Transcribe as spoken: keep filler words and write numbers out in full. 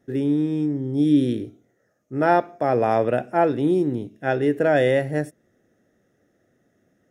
Aline. Na palavra Aline, a letra E